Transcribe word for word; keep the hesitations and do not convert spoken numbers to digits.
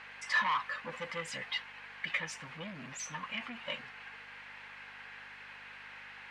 talk with the desert, because the winds know everything.